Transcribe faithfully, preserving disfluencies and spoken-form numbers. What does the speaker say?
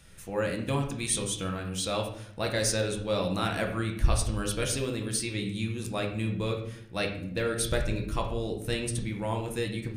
for it, and don't have to be so stern on yourself. Like I said as well, not every customer, especially when they receive a used like new book, like they're expecting a couple things to be wrong with it. You can